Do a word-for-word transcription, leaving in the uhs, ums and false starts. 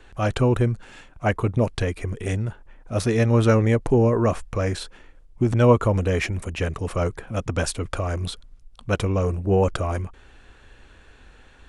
I told him I could not take him in, as the inn was only a poor, rough place, with no accommodation for gentlefolk at the best of times, let alone war-time.